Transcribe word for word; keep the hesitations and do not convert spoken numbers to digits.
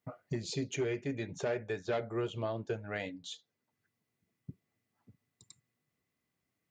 is situated inside the Zagros mountain range.